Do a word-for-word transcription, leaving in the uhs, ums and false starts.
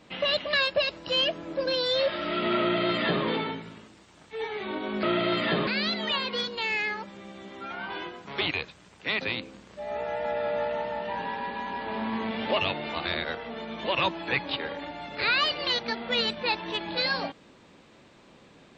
Take my picture, please. I'm ready now. Beat it. Katie. What a fire. What a picture. I'd make a pretty picture, too.